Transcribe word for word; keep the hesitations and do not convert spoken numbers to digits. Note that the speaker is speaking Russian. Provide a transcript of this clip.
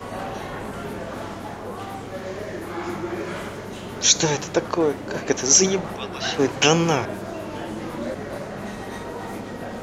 Что это такое? Как это заебало? Что это? Да на!